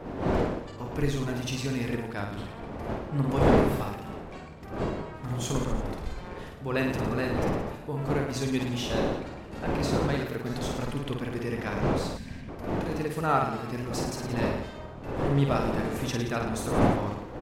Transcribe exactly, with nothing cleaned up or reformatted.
Ho preso una decisione irrevocabile. Non voglio più farlo. Ma non sono pronto. Volente o nolente, ho ancora bisogno di Michelle, anche se ormai la frequento soprattutto per vedere Carlos. Potrei telefonarlo e vederlo senza di lei. Non mi va di dare ufficialità al nostro lavoro.